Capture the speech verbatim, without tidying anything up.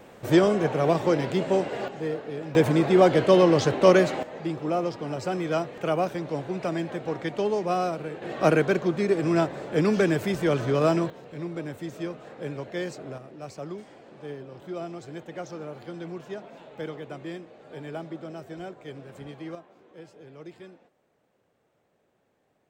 De trabajo en equipo, de, en definitiva que todos los sectores vinculados con la sanidad trabajen conjuntamente porque todo va a, re, a repercutir en, una, en un beneficio al ciudadano, en un beneficio en lo que es la, la salud de los ciudadanos, en este caso de la región de Murcia, pero que también en el ámbito nacional, que en definitiva es el origen